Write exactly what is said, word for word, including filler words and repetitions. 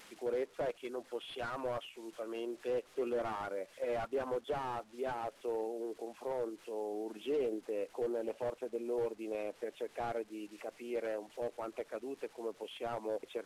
sicurezza e che non possiamo assolutamente tollerare. Eh, abbiamo già avviato un confronto urgente con le forze dell'ordine per cercare di, di capire un po' quanto è accaduto e come possiamo cercare